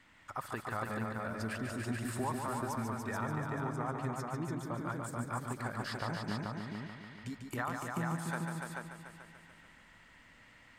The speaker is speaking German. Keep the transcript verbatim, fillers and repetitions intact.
Afrika-Ländern, also schließlich sind die Vorfahren des modernen Homo sapiens irgendwann einst in Afrika entstanden. Die ersten